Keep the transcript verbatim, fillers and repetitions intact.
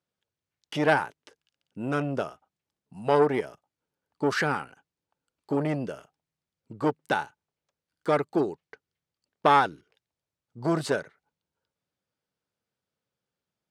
Kirat, Nand, Maurya, Kushan, Kuninda, Gupta, Karkot, Pal, Gurjar.